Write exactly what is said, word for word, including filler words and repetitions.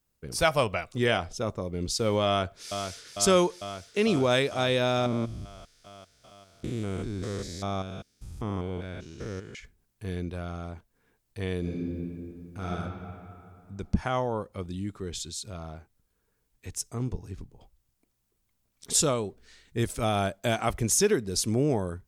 South Alabama. Yeah, South Alabama. So, uh, uh, so uh, anyway, uh, I, uh, uh, and, uh, and, uh, the power of the Eucharist is, uh, it's unbelievable. So if, uh, I've considered this more,